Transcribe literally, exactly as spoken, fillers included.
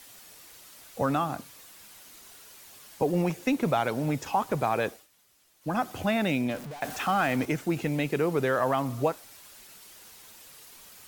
or not. But when we think about it, when we talk about it, we're not planning that time, if we can make it over there, around what